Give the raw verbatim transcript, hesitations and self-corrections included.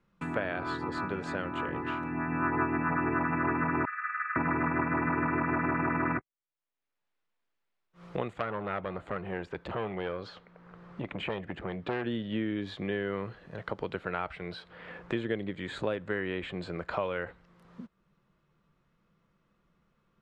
fast. Listen to the sound change. One final knob on the front here is the tone wheels. You can change between dirty, used, new, and a couple of different options. These are going to give you slight variations in the color.